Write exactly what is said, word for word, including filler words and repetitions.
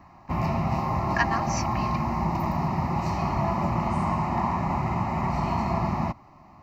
Канал Сибирь.